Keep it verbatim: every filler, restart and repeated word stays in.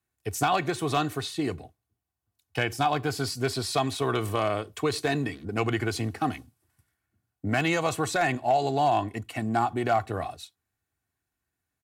It's not like this was unforeseeable. Okay, it's not like this is this is some sort of uh, twist ending that nobody could have seen coming. Many of us were saying all along, it cannot be Doctor Oz.